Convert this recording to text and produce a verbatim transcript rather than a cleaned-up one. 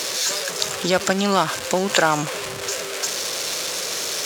Я поняла, по утрам.